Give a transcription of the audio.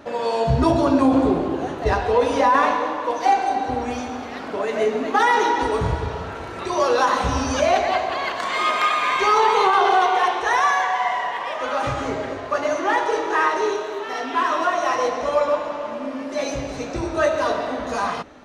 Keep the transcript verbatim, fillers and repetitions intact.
Nuku nuku, ya ko iai, ko e kukui, ko e ne mani tu, tu lahi e, tu hawa kata, tu ko ne uraki tari, na mawa ya le tolo, ne si tu ko e kau kuka.